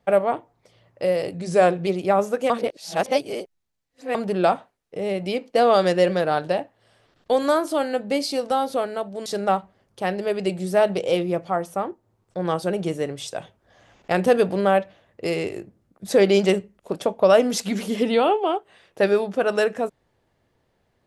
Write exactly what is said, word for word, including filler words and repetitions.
Araba e, güzel bir yazlık yani şey, elhamdülillah e, deyip devam ederim herhalde. Ondan sonra beş yıldan sonra bunun dışında kendime bir de güzel bir ev yaparsam ondan sonra gezerim işte. Yani tabii bunlar e, söyleyince ko- çok kolaymış gibi geliyor ama tabii bu paraları